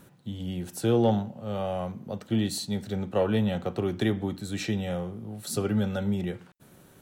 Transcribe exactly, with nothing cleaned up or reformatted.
И в целом э, открылись некоторые направления, которые требуют изучения в современном мире.